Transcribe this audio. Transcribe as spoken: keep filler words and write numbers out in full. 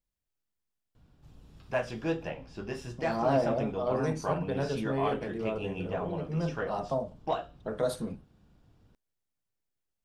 That's a good thing. So this is definitely हाँ something to यार learn earning from start when you बिना see your चश्मे के auditor पहली बार taking देख you रहा down हूँ one of लेकिन these मैं trails. आता हूँ But पर ट्रस्ट मी